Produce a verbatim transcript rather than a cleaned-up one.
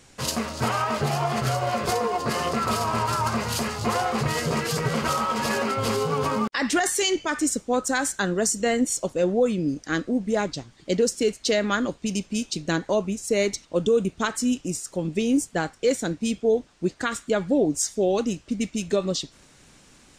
Addressing party supporters and residents of Ewohimi and Ubiaja, Edo State Chairman of P D P, Chief Dan Obi, said although the party is convinced that Esan people will cast their votes for the P D P governorship,